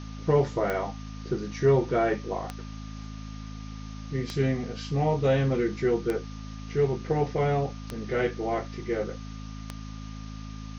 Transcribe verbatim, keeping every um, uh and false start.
profile to the drill guide block. Using a small diameter drill bit, drill the profile and guide block together.